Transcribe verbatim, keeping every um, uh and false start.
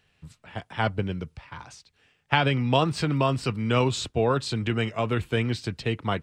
ha- have been in the past. Having months and months of no sports and doing other things to take my